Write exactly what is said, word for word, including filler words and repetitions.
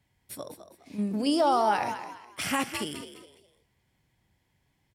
Mm. We are happy